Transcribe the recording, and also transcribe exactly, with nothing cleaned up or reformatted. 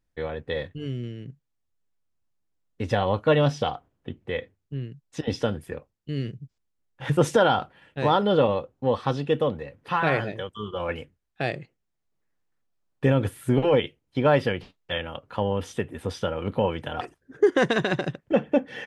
言われて、うん。え、じゃあ分かりましたって言って、うん。チンしたんですよ。うん。そしたら、はい。もう案の定、もう弾け飛んで、パはいはい。ーンって音とともに。はい。で、なんかすごい被害者みたいな顔をしてて、そしたら向こうを見たら、